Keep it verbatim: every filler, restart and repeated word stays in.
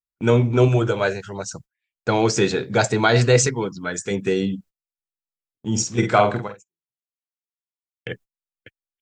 Não, não muda mais a informação. Então, ou seja, gastei mais de dez segundos, mas tentei explicar o que pode ser.